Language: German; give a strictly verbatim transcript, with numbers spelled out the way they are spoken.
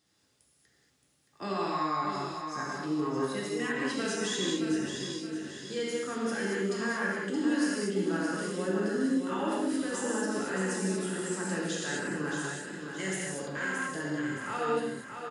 Oh, sagt die Maus, jetzt merke ich, was geschehen ist. Jetzt kommt es an den Tag, du wirst in die Wasserfreundin aufgefressen, hast du alles mit zu Vater gestanden hast. Erst haut ab, dann auf.